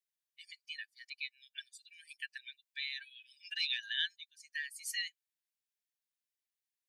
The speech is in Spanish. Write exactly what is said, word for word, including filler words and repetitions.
Es mentira, fíjate que no, a nosotros nos encanta el mango, pero aún regalando y cositas así se